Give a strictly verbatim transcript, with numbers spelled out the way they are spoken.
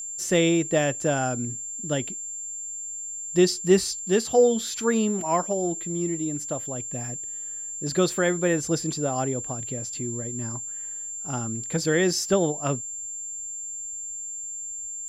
say that um, like this this this whole stream, our whole community and stuff like that. This goes for everybody that's listening to the audio podcast too right now, because um, there is still a